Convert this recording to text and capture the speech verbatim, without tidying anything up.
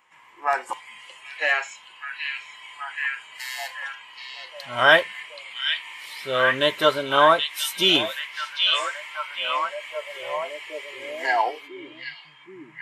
Run. Pass. Alright. So Nick doesn't know it. Steve. No.